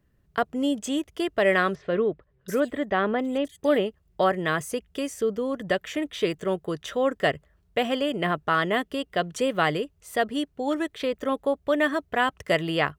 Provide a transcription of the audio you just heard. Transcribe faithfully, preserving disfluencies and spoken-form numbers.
अपनी जीत के परिणामस्वरूप रुद्रदामन ने पुणे और नासिक के सुदूर दक्षिण क्षेत्रों को छोड़कर पहले नहपाना के कब्जे वाले सभी पूर्व क्षेत्रों को पुनः प्राप्त कर लिया।